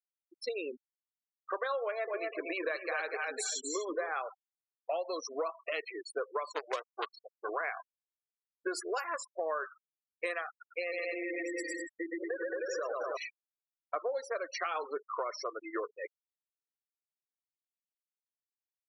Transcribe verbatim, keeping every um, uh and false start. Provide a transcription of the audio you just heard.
the team, Carmelo Anthony can be that guy that can smooth out all those rough edges that Russell Westbrook slipped around. This last part, and, I, and I've always had a childhood crush on the New York Knicks.